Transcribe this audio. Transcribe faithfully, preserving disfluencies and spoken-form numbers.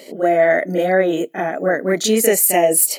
where Mary, uh, where, where Jesus says